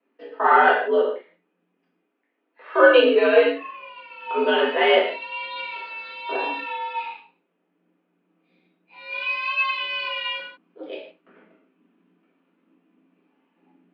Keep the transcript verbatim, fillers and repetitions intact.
The product looked pretty good. I'm going to say it.